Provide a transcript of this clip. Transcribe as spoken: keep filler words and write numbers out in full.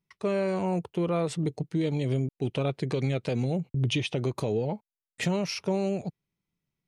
która sobie kupiłem, nie wiem, półtora tygodnia temu, gdzieś tak około. Książką,